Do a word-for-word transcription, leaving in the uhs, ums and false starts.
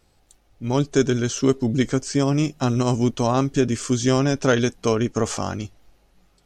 Molte delle sue pubblicazioni hanno avuto ampia diffusione tra i lettori profani.